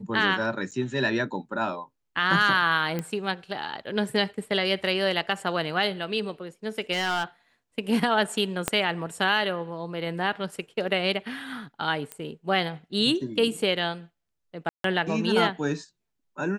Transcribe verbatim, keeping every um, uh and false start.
Pues ah. acá recién se la había comprado. Ah, encima, claro. No sé, no es que se la había traído de la casa. Bueno, igual es lo mismo, porque si no se quedaba, se quedaba sin, no sé, almorzar o, o merendar, no sé qué hora era. Ay, sí. Bueno, ¿y qué Sí. hicieron? ¿Prepararon la Y nada, comida? pues, al